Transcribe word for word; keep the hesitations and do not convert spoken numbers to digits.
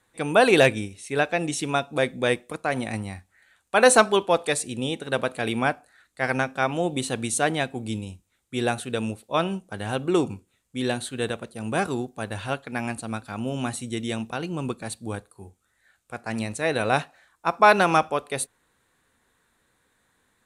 Kembali lagi, silakan disimak baik-baik pertanyaannya. Pada sampul podcast ini terdapat kalimat, karena kamu bisa-bisanya aku gini. Bilang sudah move on, padahal belum. Bilang sudah dapat yang baru, padahal kenangan sama kamu masih jadi yang paling membekas buatku. Pertanyaan saya adalah, apa nama podcast